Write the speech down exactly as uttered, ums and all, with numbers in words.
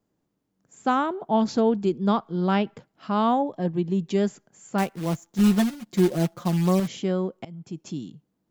some also did not like how a religious site was given to a commercial entity